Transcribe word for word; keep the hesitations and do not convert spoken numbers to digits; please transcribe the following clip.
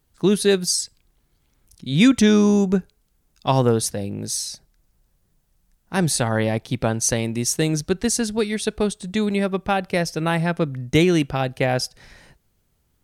exclusives, YouTube, all those things. I'm sorry I keep on saying these things, but this is what you're supposed to do when you have a podcast, and I have a daily podcast